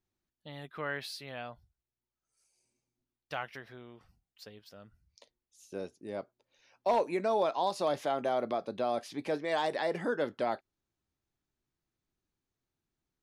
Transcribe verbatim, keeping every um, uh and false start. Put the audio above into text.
And, of course, you know, Doctor Who saves them. So, yep. Oh, you know what? Also, I found out about the Daleks because, man, I'd, I'd heard of Doctor